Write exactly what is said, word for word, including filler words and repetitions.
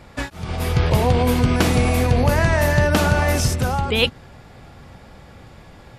Big